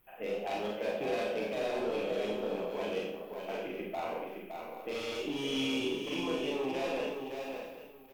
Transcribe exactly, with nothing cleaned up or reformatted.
eh, a nuestra ciudad en cada uno de los eventos en los cuales participamos. Eh, y seguimos teniendo un gran